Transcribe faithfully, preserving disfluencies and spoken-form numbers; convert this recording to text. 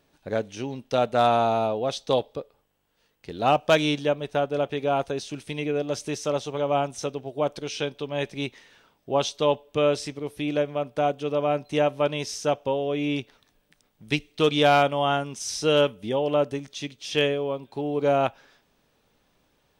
raggiunta da Wastop, che la appariglia a metà della piegata, e sul finire della stessa la sopravanza. Dopo quattrocento metri Wastop si profila in vantaggio davanti a Vanessa, poi Vittoriano Hans, Viola del Circeo ancora